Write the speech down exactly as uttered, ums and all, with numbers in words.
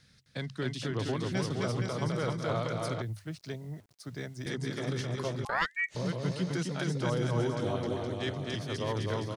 endgültig überwunden ist. Und dann kommen wir da zu den Flüchtlingen, zu denen Sie eben gerade schon kommen. Heute gibt es eine neue Notlage, eben die Versorgung.